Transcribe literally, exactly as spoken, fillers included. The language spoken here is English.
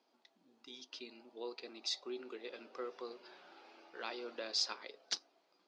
Deakin Volcanics green, grey and purple rhyodacite.